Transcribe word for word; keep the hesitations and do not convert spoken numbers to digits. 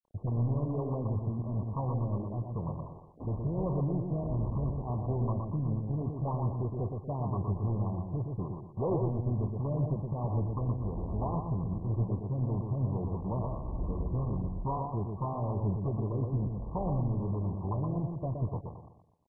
ceremonial legacy and culinary excellence. The tale of Anissa and Prince Abdul-Mateen intertwines with the fabric of Brunei's history, woven through the threads of childhood friendship, blossoming into the tender tendrils of love. Their journey, fraught with trials and tribulations, culminated in a grand spectacle.